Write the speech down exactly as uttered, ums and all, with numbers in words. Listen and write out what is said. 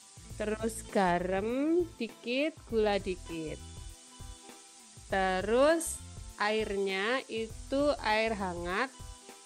Terus garam dikit, gula dikit. Terus airnya itu air hangat